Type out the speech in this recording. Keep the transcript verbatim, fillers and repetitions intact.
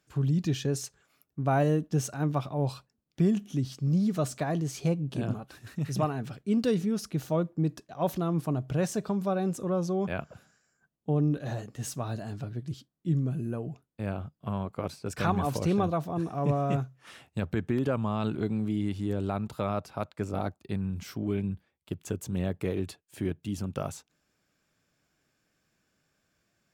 Politisches, weil das einfach auch bildlich nie was Geiles hergegeben ja. hat. Es waren einfach Interviews gefolgt mit Aufnahmen von einer Pressekonferenz oder so. Ja. Und äh, das war halt einfach wirklich immer low. Ja, oh Gott, das kann Kam ich mir aufs vorstellen. Thema drauf an, aber ja, bebilder mal irgendwie hier, Landrat hat gesagt, in Schulen gibt es jetzt mehr Geld für dies und das.